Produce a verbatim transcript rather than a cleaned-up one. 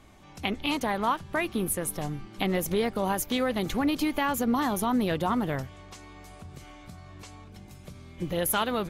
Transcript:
an anti-lock braking system, and this vehicle has fewer than twenty-two thousand miles on the odometer. This automobile